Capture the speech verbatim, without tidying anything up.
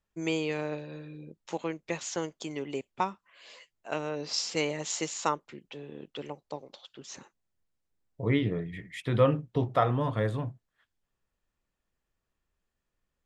Mais heu, pour une personne qui ne l'est pas, heu, c'est assez simple de de l'entendre tout ça. Oui, heu, je je te donne totalement raison.